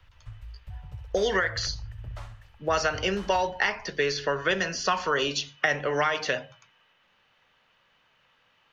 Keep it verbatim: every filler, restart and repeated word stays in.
Ulrichs was an involved activist for women's suffrage and a writer.